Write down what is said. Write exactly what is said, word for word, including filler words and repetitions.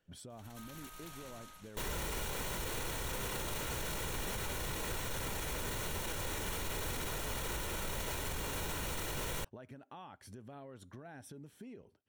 saw how many Israelites there were. Like an ox devours grass in the field,